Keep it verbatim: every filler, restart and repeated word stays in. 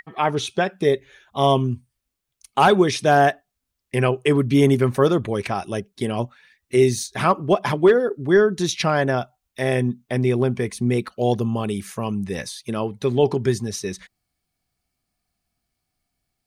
I respect it. Um, I wish that, you know, it would be an even further boycott. Like, you know, is how, what, how, where, where does China and, and the Olympics make all the money from this? You know, the local businesses.